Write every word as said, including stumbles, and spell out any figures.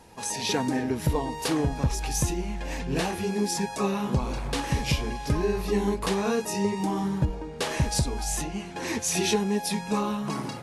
Si jamais le vent tourne, parce que si la vie nous sépare, je deviens quoi, dis-moi? Sauf si, si jamais tu pars.